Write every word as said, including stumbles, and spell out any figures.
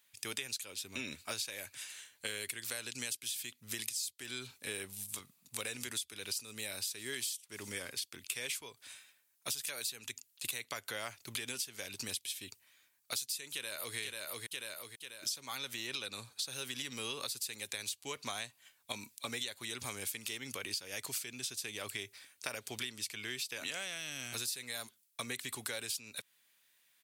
Det var det, han skrev til mig. Mm. Og så sagde jeg, øh, kan du ikke være lidt mere specifikt, hvilket spil, øh, hvordan vil du spille? Er det sådan noget mere seriøst? Vil du mere spille casual? Og så skrev jeg til ham, det, det kan jeg ikke bare gøre. Du bliver nødt til at være lidt mere specifik. Og så tænkte jeg da, okay, der, okay, der, okay, der, så mangler vi et eller andet. Så havde vi lige et møde, og så tænkte jeg, da han spurgte mig, om, om ikke jeg kunne hjælpe ham med at finde gaming buddies, og jeg ikke kunne finde det, så tænkte jeg, okay, der er der et problem, vi skal løse der. Ja, ja, ja. Og så tænkte jeg, om ikke vi kunne gøre det sådan, at